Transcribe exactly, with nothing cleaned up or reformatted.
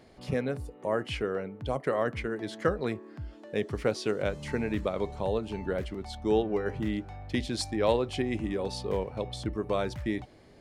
Kenneth Archer. And Doctor Archer is currently a professor at Trinity Bible College and Graduate School, where he teaches theology. He also helps supervise PhD